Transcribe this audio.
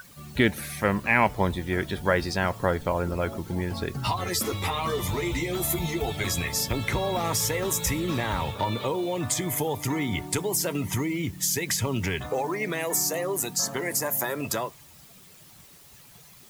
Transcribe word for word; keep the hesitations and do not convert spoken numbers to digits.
good from our point of view. It just raises our profile in the local community. Harness the power of radio for your business and call our sales team now on oh one two four three, seven seven three, six hundred or email sales at spirit f m dot com.